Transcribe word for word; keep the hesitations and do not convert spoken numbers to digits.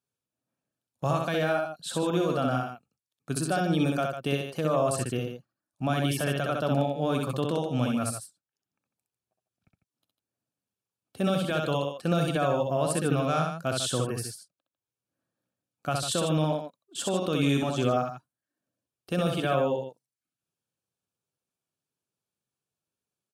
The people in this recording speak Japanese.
お墓や精霊棚、仏壇に向かって手を合わせてお参りされた方も多いことと思います。手のひらと手のひらを合わせるのが合掌です。合掌の掌という文字は、手のひらを